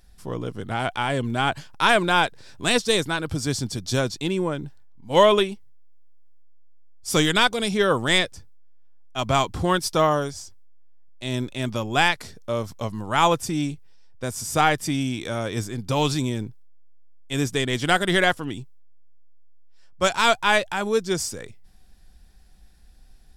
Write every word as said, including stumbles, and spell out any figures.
for a living. I, I am not, I am not, Lance J is not in a position to judge anyone morally. So you're not going to hear a rant about porn stars and and the lack of, of morality that society uh, is indulging in in this day and age. You're not going to hear that from me. But I, I, I would just say